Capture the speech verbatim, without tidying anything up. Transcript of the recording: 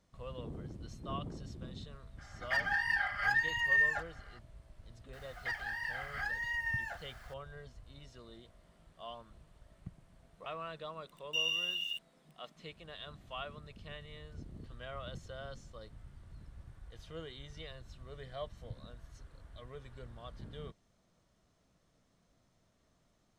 Coilovers. The stock suspension sucks. When you get coilovers, it, it's good at taking turns. Like, you can take corners easily. Um, right when I got my coilovers, I've taken an M five on the Canyons, Camaro S S. Like, it's really easy and it's really helpful, and it's a really good mod to do.